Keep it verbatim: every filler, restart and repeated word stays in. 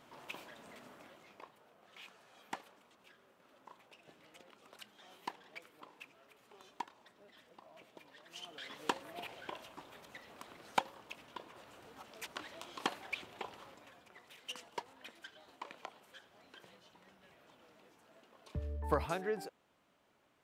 For hundreds